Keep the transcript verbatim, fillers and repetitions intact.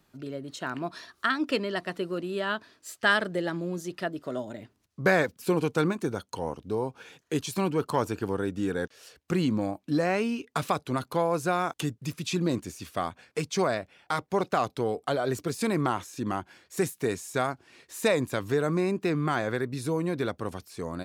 diciamo, anche nella categoria star della musica di colore. Beh, sono totalmente d'accordo e ci sono due cose che vorrei dire. Primo, lei ha fatto una cosa che difficilmente si fa, e cioè ha portato all'espressione massima se stessa senza veramente mai avere bisogno dell'approvazione.